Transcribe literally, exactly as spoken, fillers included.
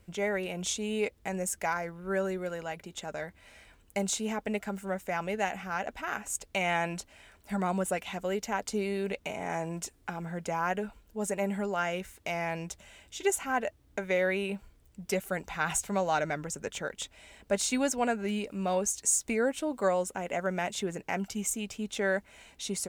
Jerry, and she and this guy really, really liked each other. And she happened to come from a family that had a past. And her mom was like heavily tattooed, and um, her dad wasn't in her life. And she just had a very different past from a lot of members of the church. But she was one of the most spiritual girls I'd ever met. She was an M T C teacher. She